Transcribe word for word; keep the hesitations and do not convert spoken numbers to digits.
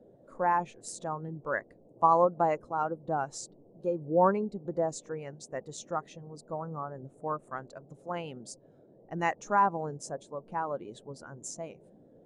crash of stone and brick, followed by a cloud of dust, gave warning to pedestrians that destruction was going on in the forefront of the flames, and that travel in such localities was unsafe.